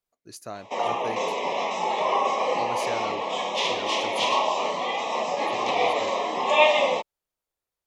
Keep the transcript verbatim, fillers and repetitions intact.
this time. I think obviously I know, you know,